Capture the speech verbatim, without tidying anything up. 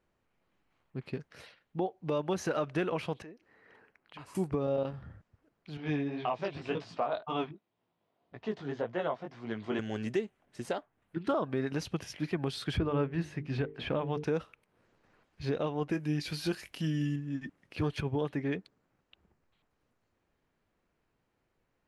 Ok. Bon, bah moi c'est Abdel, enchanté. Du coup, bah je vais, je En fait, vais vous écrire êtes pas. un avis. Ok, tous les Abdel, en fait, vous voulez me voler mon idée, c'est ça? Non, mais laisse-moi t'expliquer. Moi, ce que je fais dans la vie, c'est que j'ai- je suis inventeur. J'ai inventé des chaussures qui, qui ont un turbo intégré.